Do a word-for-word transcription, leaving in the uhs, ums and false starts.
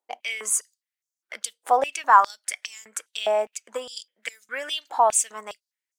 is fully developed, and it they they're really impulsive, and they